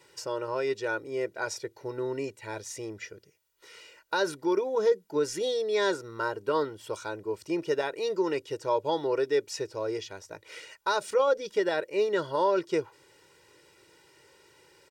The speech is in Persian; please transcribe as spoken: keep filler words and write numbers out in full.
رسانه‌های جمعی عصر کنونی ترسیم شده. از گروه گزینی از مردان سخن گفتیم که در این گونه کتاب‌ها مورد ستایش هستند. افرادی که در عین حال که